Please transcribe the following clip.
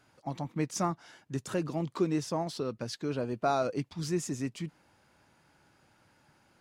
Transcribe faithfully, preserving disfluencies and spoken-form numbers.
en tant que médecin, des très grandes connaissances parce que j'avais pas épousé ces études